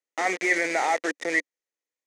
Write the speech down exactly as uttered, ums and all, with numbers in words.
I'm given the opportunity